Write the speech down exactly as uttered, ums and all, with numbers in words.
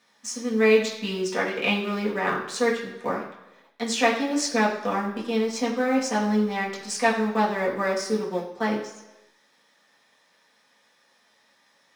Some enraged bees darted angrily around, searching for it, and striking the scrub thorn began a temporary settling there to discover whether it were a suitable place.